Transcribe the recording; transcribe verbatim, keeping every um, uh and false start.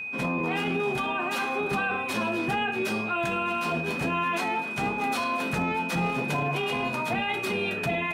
And you won't have to worry, I love you all the time. It takes me back.